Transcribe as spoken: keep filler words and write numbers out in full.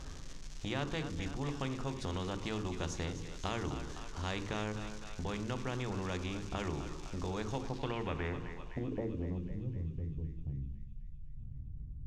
ইয়াত এক বিপুল সংখ্যক জনজাতীয় লোক আছে আৰু হাইকাৰ বন্যপ্ৰাণী অনুৰাগী আৰু গৱেষকসকলৰ বাবে